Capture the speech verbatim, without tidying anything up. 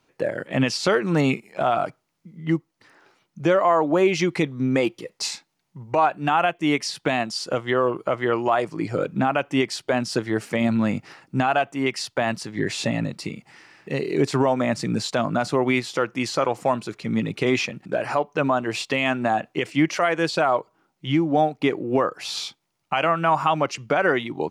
there. And it's certainly, uh, you, there are ways you could make it, but not at the expense of your, of your livelihood, not at the expense of your family, not at the expense of your sanity. It's romancing the stone. That's where we start these subtle forms of communication that help them understand that if you try this out, you won't get worse. I don't know how much better you will